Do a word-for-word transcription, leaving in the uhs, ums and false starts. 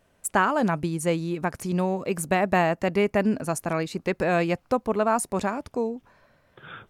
Stále nabízejí vakcínu X B B, tedy ten zastaralejší typ. Je to podle vás v pořádku?